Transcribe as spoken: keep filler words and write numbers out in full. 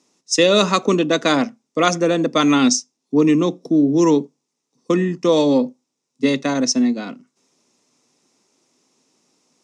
C E hakkunde Dakar Place de l'Indépendance woni nokku wuro hollitowo jeytare Senegal.